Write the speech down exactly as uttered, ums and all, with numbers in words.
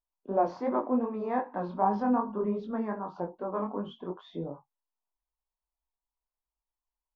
La seva economia es basa en el turisme i en el sector de la construcció.